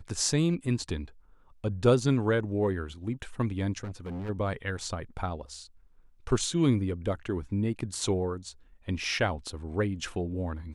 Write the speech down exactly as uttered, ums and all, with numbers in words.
At the same instant, a dozen red warriors leaped from the entrance of a nearby airside palace, pursuing the abductor with naked swords and shouts of rageful warning.